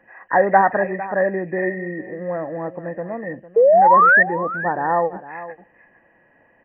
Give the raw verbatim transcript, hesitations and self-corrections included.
Aí eu dava presente pra ele, eu dei uma, uma como é que é o nome? Um negócio de estender roupa, um varal.